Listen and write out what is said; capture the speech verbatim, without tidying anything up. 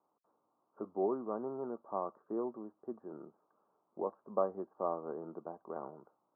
A boy running in a park filled with pigeons, watched by his father in the background.